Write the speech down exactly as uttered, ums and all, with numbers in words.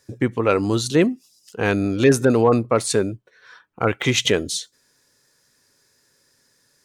people are Muslim and less than one percent are Christians.